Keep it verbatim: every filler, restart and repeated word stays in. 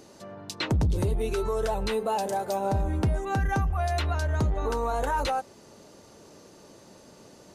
Baby ke borang we baraka, borang we baraka, baraka.